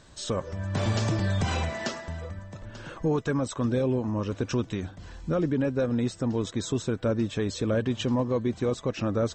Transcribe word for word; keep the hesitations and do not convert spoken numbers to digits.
U tematskom delu možete čuti: da li bi nedavni istanbulski susret Tadića i Silajdžića mogao biti odskočna daska